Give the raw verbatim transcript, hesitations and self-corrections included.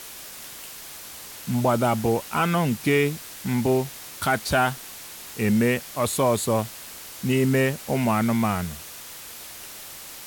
Mgbada bụ anụ nke mbụ kacha eme ọsọ ọsọ n'ime ụmụ anụmanụ.